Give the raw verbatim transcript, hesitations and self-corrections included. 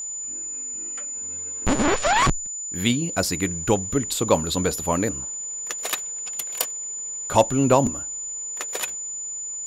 Vi er sikkert dobbelt så gamle som bestefaren din. Cappelen Dam.